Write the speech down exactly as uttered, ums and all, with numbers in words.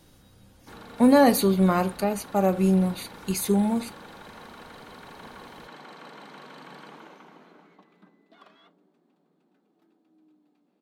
Una de sus marcas para vinos y zumos